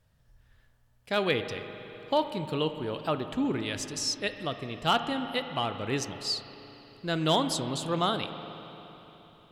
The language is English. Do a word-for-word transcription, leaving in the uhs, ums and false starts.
Cavete, hoc in colloquio audituri estis et latinitatem et barbarismos. Nem non sumus Romani.